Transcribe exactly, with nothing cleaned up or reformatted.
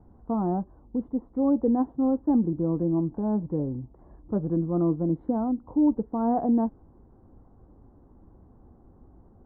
fire which destroyed the National Assembly building on Thursday. President Ronald Venetian called the fire a national